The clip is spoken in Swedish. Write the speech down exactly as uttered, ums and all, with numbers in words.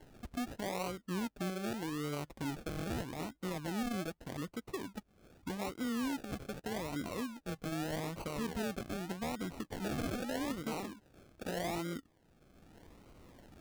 Det har mycket möjlighet att kunna fördela även mindre tar lite tid. Jag har ingen som förstår mig, utan jag sa att det är under världens situation.